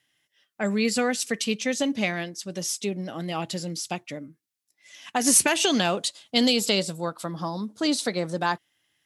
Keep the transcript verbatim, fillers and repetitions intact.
a resource for teachers and parents with a student on the autism spectrum. As a special note, in these days of work from home, please forgive the back